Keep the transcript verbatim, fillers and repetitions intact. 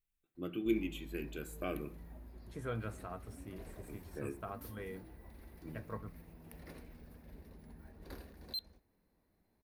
Ma tu quindi ci sei già stato? Ci sono già stato, sì, sì, sì, ci sono Ok. stato e è proprio